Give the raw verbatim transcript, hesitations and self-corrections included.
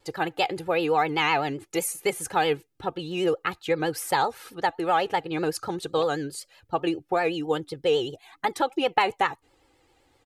to kind of get into where you are now, and this this is kind of probably you at your most self. Would that be right? Like, and you're most comfortable and probably where you want to be. And talk to me about that.